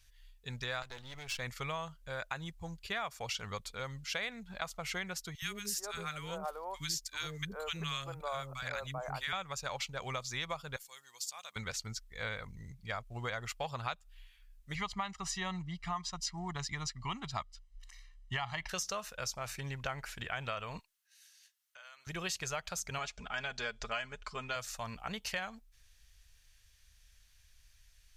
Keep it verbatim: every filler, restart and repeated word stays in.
in der der liebe Shane Fuller äh, Annie.care vorstellen wird. Ähm, Shane, erstmal schön, dass du hier bist. Äh, hallo. hallo. Du bist äh, Mitgründer, Mitgründer äh, bei Annie.care, was ja auch schon der Olaf Seebacher in der Folge über Startup-Investments, äh, ja, worüber er gesprochen hat. Mich würde es mal interessieren, wie kam es dazu, dass ihr das gegründet habt? Ja, hi Christoph. Erstmal vielen lieben Dank für die Einladung. Ähm, wie du richtig gesagt hast, genau, ich bin einer der drei Mitgründer von Annie.care.